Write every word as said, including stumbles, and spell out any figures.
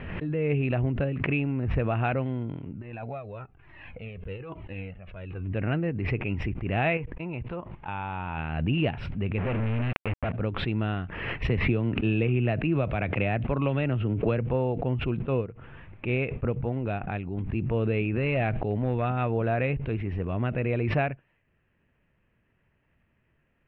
y la Junta del Crimen se bajaron de la guagua, eh, pero eh, Rafael Tatito Hernández dice que insistirá en esto a días de que termine esta próxima sesión legislativa para crear por lo menos un cuerpo consultor que proponga algún tipo de idea, cómo va a volar esto y si se va a materializar